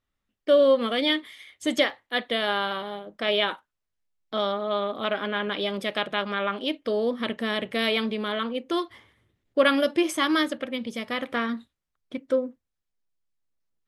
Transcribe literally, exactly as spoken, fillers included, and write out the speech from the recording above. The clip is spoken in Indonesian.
Tuh, makanya sejak ada kayak eh, orang anak-anak yang Jakarta Malang itu, harga-harga yang di Malang itu kurang lebih sama seperti yang di Jakarta. Gitu.